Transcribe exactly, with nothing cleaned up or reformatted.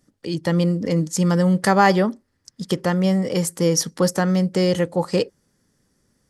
y también encima de un caballo y que también este, supuestamente recoge